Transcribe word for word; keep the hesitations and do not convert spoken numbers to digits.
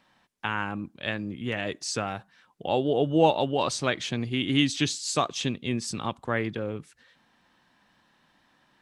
Um, and yeah, it's uh, what what what a selection. He he's just such an instant upgrade of